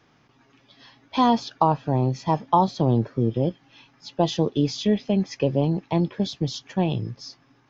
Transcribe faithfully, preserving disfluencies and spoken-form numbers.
Past offerings have also included special Easter, Thanksgiving, and Christmas trains.